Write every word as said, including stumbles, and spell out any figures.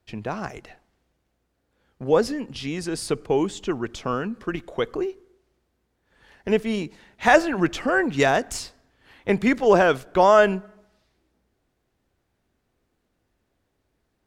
died. Wasn't Jesus supposed to return pretty quickly? And if he hasn't returned yet, and people have gone